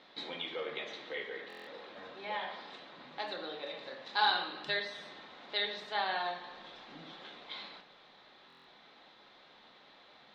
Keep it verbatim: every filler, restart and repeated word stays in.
when you go against it very, very difficult. Yeah, that's a really good answer. Um, there's, there's, uh,